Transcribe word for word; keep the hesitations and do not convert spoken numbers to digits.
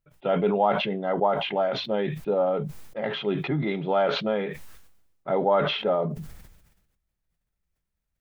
I've been watching. I watched last night. Uh, actually, two games last night. I watched. Uh,